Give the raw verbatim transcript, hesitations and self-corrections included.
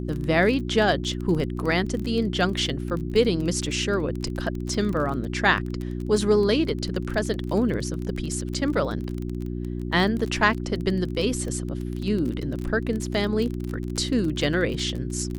The very judge who had granted the injunction forbidding Mister Sherwood to cut timber on the tract was related to the present owners of the piece of timberland, and the tract had been the basis of a feud in the Perkins family for two generations.